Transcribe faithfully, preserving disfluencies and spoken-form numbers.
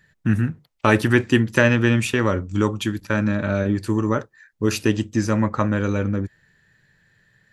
Hı hı. Takip ettiğim bir tane benim şey var. Vlogcu bir tane e, YouTuber var. O işte gittiği zaman kameralarına